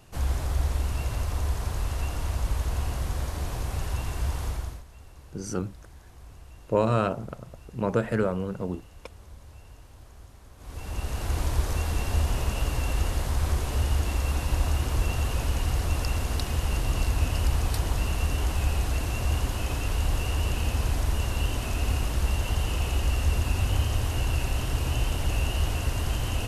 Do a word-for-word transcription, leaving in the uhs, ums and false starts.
بالظبط. هو موضوع حلو عموما قوي.